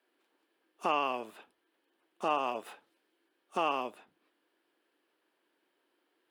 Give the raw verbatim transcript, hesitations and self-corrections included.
of, of, of.